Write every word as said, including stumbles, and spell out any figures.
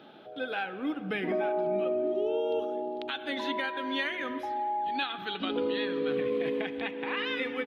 Look like rutabagas out this mother. Ooh, I think she got them yams. You know how I feel about them yams, man.